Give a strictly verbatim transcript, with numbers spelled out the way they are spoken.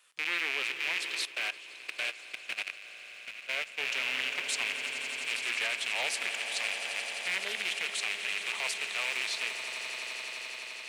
The reader was at once dispatched to that the gentleman took something, Mister Jackson also took something, and the ladies took something for hospitality sake.